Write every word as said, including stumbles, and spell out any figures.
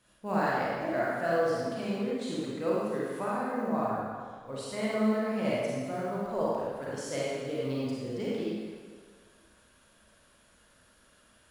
Why, there are fellows in Cambridge who would go through fire and water, or stand on their heads in front of a pulpit for the sake of getting into the dickey.